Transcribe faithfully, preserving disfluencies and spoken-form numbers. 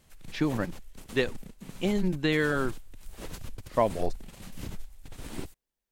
children that in their troubles